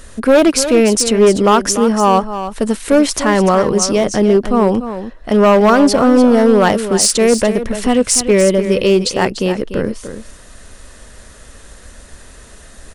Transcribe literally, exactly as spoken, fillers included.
Great experience to read Locksley Hall for the first time while it was yet a new poem, and while one's own young life was stirred by the prophetic spirit of the age that gave it birth.